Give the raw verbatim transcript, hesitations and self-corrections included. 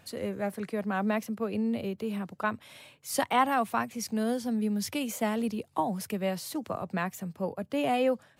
i hvert fald gjort mig opmærksom på inden øh, det her program, så er der jo faktisk noget, som vi måske særligt i år skal være super opmærksom på, og det er jo